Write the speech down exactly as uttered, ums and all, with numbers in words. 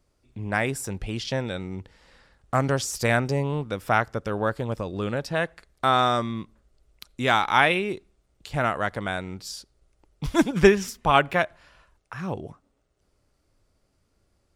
nice and patient and understanding the fact that they're working with a lunatic. Um, yeah, I cannot recommend this podcast. Ow.